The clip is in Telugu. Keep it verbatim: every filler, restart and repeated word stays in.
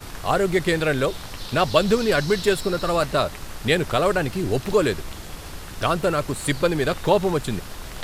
ఆరోగ్య కేంద్రంలో నా బంధువుని అడ్మిట్ చేసుకున్న తర్వాత నేను కలవడానికి ఒప్పుకోలేదు. దాంతో నాకు సిబ్బంది మీద కోపమొచ్చింది.